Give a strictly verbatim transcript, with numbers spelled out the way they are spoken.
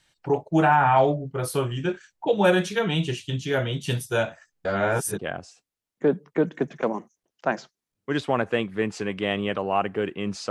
procurar algo para sua vida, como era antigamente. Acho que antigamente, antes da... Uh, yes. Good, good, good to come on. Thanks. We just want to thank Vincent again. He had a lot of good insight.